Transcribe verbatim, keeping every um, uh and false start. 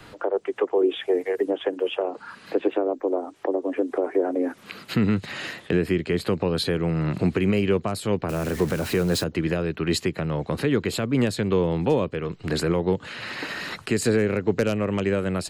Que repito, pois que, que veña sendo xa desexada pola, pola conxunto da ciudadanía. Uh-huh. É dicir, que isto pode ser un, un primeiro paso para a recuperación desa actividade turística no concello, que xa viña sendo boa, pero desde logo que se recupera a normalidade na